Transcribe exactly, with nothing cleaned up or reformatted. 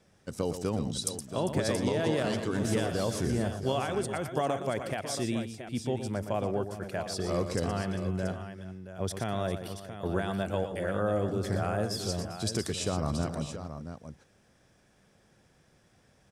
F O Films. Okay, I was a local yeah, yeah. anchor in yeah. Philadelphia. Yeah. Well, I was I was brought up by Cap City people because my father worked for Cap City okay. at the time, and uh, I was kind of like around that whole era of those guys. So. Just took a shot on that one.